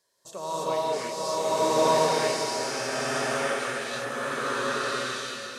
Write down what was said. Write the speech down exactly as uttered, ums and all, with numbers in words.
Always.